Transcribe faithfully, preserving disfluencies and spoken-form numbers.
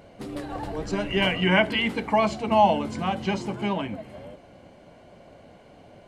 What's that? Yeah, you have to eat the crust and all. It's not just the filling.